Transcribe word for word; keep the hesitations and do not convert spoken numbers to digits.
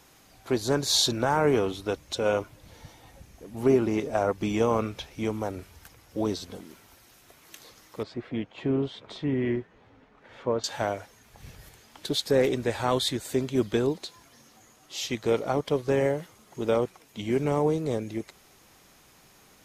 presents scenarios that uh, really are beyond human wisdom. Because if you choose to force her to stay in the house you think you built, she got out of there without you knowing, and you